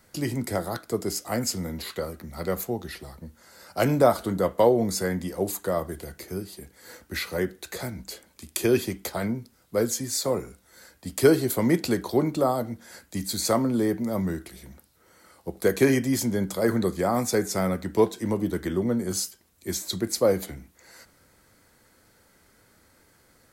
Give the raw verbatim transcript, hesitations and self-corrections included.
den Charakter des Einzelnen stärken, hat er vorgeschlagen. Andacht und Erbauung seien die Aufgabe der Kirche, beschreibt Kant. Die Kirche kann, weil sie soll. Die Kirche vermittle Grundlagen, die Zusammenleben ermöglichen. Ob der Kirche dies in den dreihundert Jahren seit seiner Geburt immer wieder gelungen ist, ist zu bezweifeln.